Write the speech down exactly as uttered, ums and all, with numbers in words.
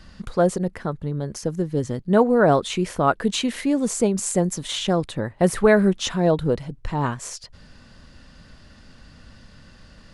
pleasant accompaniments of the visit. Nowhere else, she thought, could she feel the same sense of shelter as where her childhood had passed.